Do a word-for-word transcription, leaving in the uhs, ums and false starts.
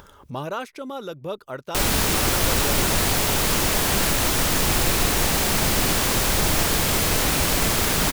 મહારાષ્ટ્રમાં લગભગ અડતાલીસ